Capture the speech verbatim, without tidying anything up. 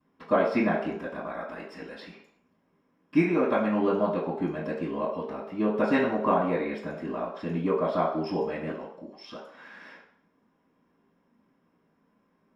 Kai sinäkin tätä varata itsellesi. Kirjoita minulle montako kymmentä kiloa otat, jotta sen mukaan järjestän tilaukseni, joka saapuu Suomeen elokuussa.